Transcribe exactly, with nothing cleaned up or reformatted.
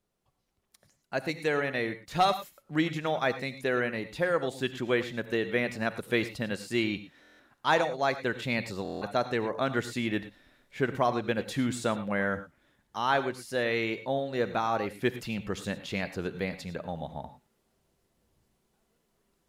I think they're in a tough regional. I think they're in a terrible situation if they advance and have to face Tennessee. I don't like their chances a lot. I thought they were underseeded. Should have probably been a two somewhere. I would say only about a fifteen percent chance of advancing to Omaha.